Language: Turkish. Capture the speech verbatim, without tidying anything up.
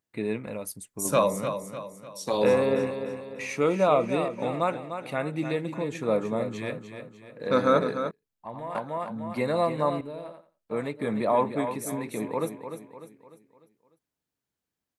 Ederim Erasmus Sağ ol. programı. Sağ ol. Ee, şöyle abi, onlar kendi dillerini konuşuyorlardı bence. Hı hı. Ee, ama ama genel anlamda örnek veriyorum bir Avrupa ülkesindeki orası